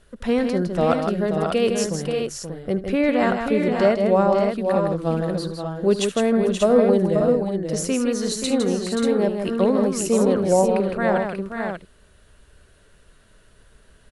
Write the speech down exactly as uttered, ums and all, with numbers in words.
Panton thought he heard the gate slam, and peered out through the dead wild cucumber vines, which framed the bow window, to see Missus Toomey coming up the only seeming walking Prouty.